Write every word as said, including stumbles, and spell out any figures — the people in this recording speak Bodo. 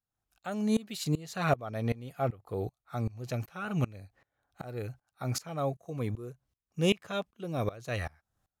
आंनि बिसिनि साहा बानायनायनि आदबखौ आं मोजांथार मोनो आरो आं सानाव खमैबो नै काप लोङाबा जाया।